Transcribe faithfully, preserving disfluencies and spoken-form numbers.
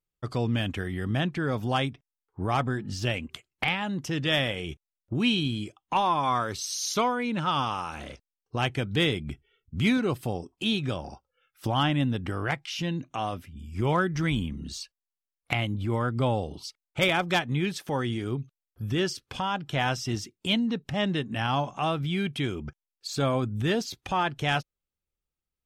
mentor, your mentor of light, Robert Zink. And today, we are soaring high like a big, beautiful eagle, flying in the direction of your dreams and your goals. Hey, I've got news for you. This podcast is independent now of YouTube. So this podcast